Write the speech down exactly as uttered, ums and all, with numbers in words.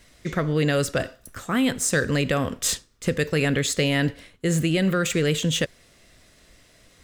she probably knows, but clients certainly don't typically understand, is the inverse relationship.